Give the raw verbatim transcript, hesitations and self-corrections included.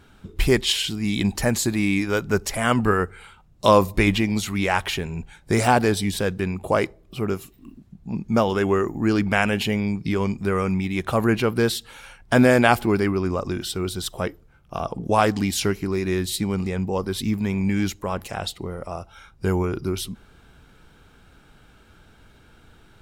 pitch, the intensity, the, the timbre of Beijing's reaction. They had, as you said, been quite sort of mellow. They were really managing the own, their own media coverage of this. And then afterward, they really let loose. There was this quite uh, widely circulated Xinwen Lianbo, this evening news broadcast where uh, there were there was some